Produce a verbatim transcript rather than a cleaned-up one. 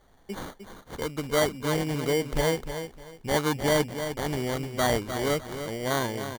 Said the bright green and gold paint never judged anyone by look alone.